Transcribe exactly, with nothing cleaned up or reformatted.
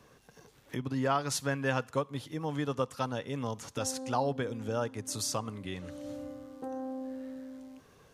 Über die Jahreswende hat Gott mich immer wieder daran erinnert, dass Glaube und Werke zusammengehen.